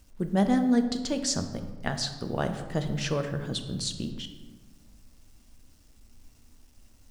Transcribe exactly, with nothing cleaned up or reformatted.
"Would Madame like to take something?" asked the wife, cutting short her husband's speech.